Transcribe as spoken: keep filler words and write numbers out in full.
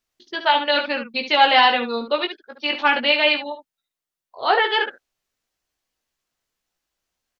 उसके सामने और फिर पीछे वाले आ रहे होंगे उनको भी तो चीर फाड़ देगा ही वो। और अगर